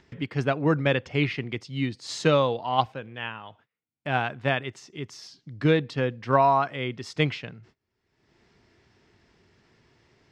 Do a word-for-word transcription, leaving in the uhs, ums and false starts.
because that word meditation gets used so often now uh, that it's it's good to draw a distinction.